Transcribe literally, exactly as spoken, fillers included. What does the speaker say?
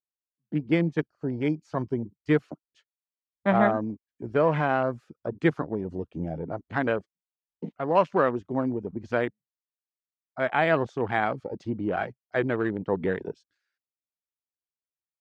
begin to create something different. Mm-hmm. Um, they'll have a different way of looking at it. I'm kind of, I lost where I was going with it because I, I, I also have a T B I. I've never even told Gary this.